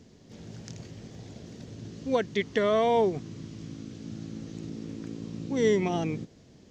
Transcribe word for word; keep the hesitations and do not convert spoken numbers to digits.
Wadidaw. Wih, mantap.